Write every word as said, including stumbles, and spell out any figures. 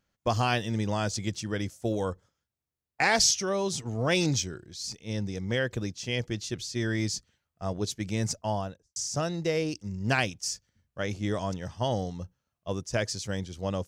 behind enemy lines to get you ready for Astros Rangers in the American League Championship Series, uh, which begins on Sunday night right here on your home of the Texas Rangers, one oh